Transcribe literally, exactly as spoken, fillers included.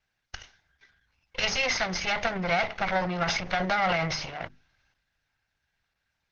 És llicenciat en Dret per la Universitat de València.